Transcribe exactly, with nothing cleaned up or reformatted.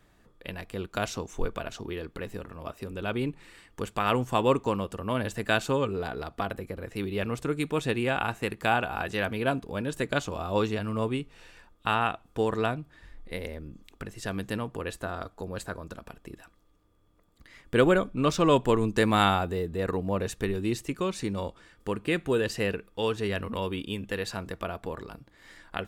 en aquel caso fue para subir el precio de renovación de la B I N, pues pagar un favor con otro, ¿no? En este caso, la, la parte que recibiría nuestro equipo sería acercar a Jerami Grant, o en este caso a O G Anunoby, a Portland, eh, precisamente no por esta, como esta contrapartida. Pero bueno, no solo por un tema de, de rumores periodísticos, sino por qué puede ser O G Anunoby interesante para Portland. Al,